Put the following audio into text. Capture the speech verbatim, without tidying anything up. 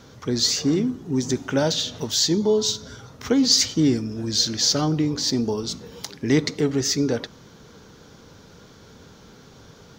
Praise him with the clash of cymbals. Praise him with resounding cymbals. Let everything that